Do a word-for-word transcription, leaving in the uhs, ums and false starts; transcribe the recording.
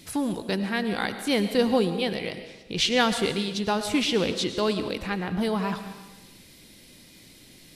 父母跟他女儿见最后一面的人，也是让雪莉一直到去世为止都以为她男朋友还